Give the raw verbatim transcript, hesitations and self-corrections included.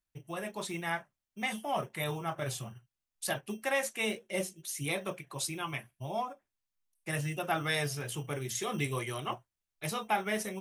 puede cocinar mejor que una persona. O sea, ¿tú crees que es cierto que cocina mejor, que necesita tal vez eh, supervisión? Digo yo, ¿no? Eso tal vez en